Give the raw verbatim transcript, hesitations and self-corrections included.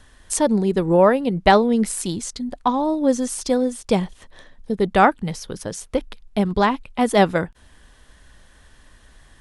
Suddenly the roaring and bellowing ceased, and all was as still as death, though the darkness was as thick and black as ever.